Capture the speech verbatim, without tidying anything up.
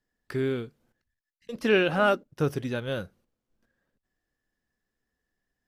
그 힌트를 하나 더 드리자면